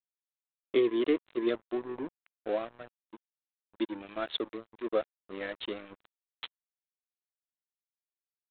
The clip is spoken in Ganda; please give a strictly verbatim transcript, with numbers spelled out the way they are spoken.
Ebire ebya bbululu ow'amazzi biri mu maaso g'enjuba eya kyenvu.